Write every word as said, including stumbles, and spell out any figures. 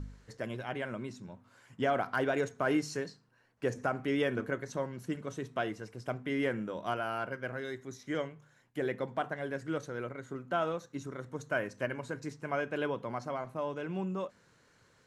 este año harían lo mismo. Y ahora hay varios países que están pidiendo, creo que son cinco o seis países, que están pidiendo a la red de radiodifusión que le compartan el desglose de los resultados, y su respuesta es: tenemos el sistema de televoto más avanzado del mundo,